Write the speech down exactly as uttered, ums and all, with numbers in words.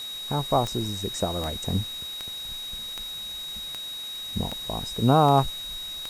How fast is this accelerating? Not fast enough.